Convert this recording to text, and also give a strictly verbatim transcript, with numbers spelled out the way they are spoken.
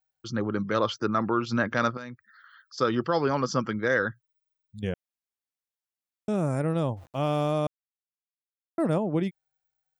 and they would embellish the numbers and that kind of thing. So you're probably onto something there. Yeah. Uh, I don't know. Uh, I don't know. What do you?